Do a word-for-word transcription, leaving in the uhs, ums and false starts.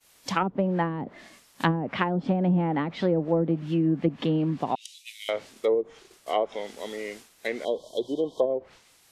topping that, uh, Kyle Shanahan actually awarded you the game ball. Yeah, that was awesome. I mean, I, I, I didn't thought